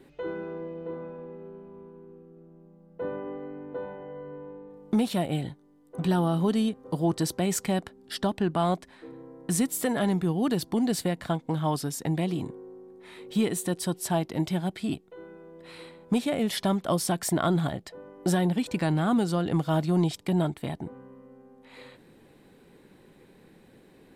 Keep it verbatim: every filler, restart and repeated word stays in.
Michael, blauer Hoodie, rotes Basecap, Stoppelbart, sitzt in einem Büro des Bundeswehrkrankenhauses in Berlin. Hier ist er zurzeit in Therapie. Michael stammt aus Sachsen-Anhalt. Sein richtiger Name soll im Radio nicht genannt werden.